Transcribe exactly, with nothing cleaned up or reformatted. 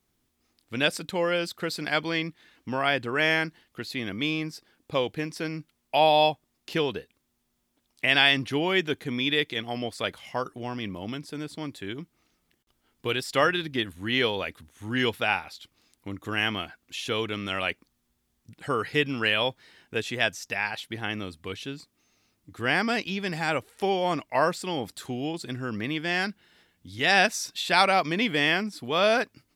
Vanessa Torres, Kristen Ebeling, Mariah Duran, Christina Means, Poe Pinson, all killed it. And I enjoyed the comedic and almost like heartwarming moments in this one too. But it started to get real, like real fast when Grandma showed them their like her hidden rail that she had stashed behind those bushes. Grandma even had a full-on arsenal of tools in her minivan. Yes, shout out minivans. What?